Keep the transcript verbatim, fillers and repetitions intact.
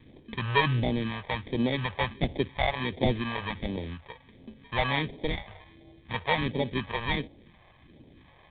che debbano in qualche modo spacchettare le cose immediatamente. La nostra propone proprio i progetti